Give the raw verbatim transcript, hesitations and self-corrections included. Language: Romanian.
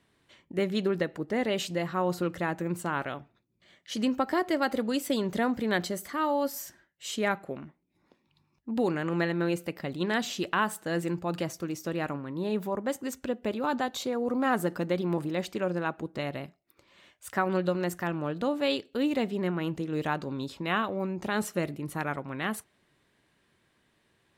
de vidul de putere și de haosul creat în țară. Și din păcate va trebui să intrăm prin acest haos și acum. Bună, numele meu este Călina și astăzi, în podcastul Istoria României, vorbesc despre perioada ce urmează căderii movileștilor de la putere. Scaunul domnesc al Moldovei îi revine mai întâi lui Radu Mihnea, un transfer din țara românească,